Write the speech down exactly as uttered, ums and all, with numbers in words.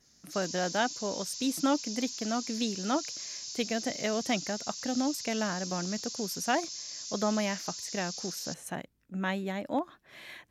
forberede deg på å spise nok, drikke nok, hvile nok, og tenke at akkurat nå skal jeg lære barnet mitt å kose seg, og da må jeg faktisk greie å kose seg, meg jeg også.